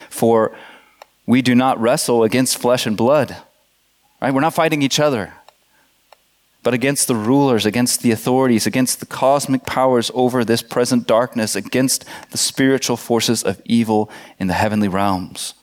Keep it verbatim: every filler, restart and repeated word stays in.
For we do not wrestle against flesh and blood, right? We're not fighting each other, but against the rulers, against the authorities, against the cosmic powers over this present darkness, against the spiritual forces of evil in the heavenly realms.